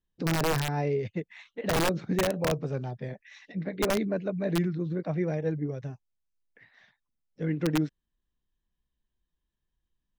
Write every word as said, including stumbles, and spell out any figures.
तुम्हारे हाय ये डायलॉग्स मुझे यार बहुत पसंद आते हैं. इनफैक्ट ये भाई मतलब मैं रील्स उसमें काफी वायरल भी हुआ था जब इंट्रोड्यूस.